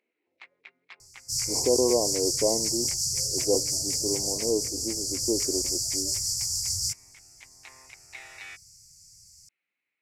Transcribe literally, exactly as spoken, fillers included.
isi arobanuye kandi izashyigikira umuntu wese ugize igitekerezo cyiza.